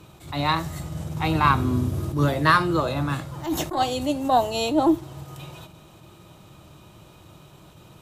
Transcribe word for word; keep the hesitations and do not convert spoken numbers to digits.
Anh á, anh làm mười năm rồi em ạ. À. Anh có ý định bỏ nghề không?